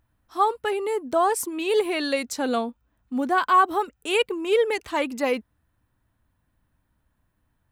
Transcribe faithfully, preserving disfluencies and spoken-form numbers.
हम पहिने दस मील हेलि लैत छलहुँ मुदा आब हम एक मीलमे थाकि जाइत छी।